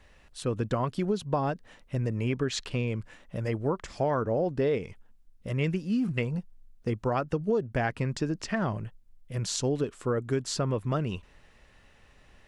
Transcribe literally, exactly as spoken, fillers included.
So the donkey was bought, and the neighbors came, and they worked hard all day. And in the evening, they brought the wood back into the town and sold it for a good sum of money.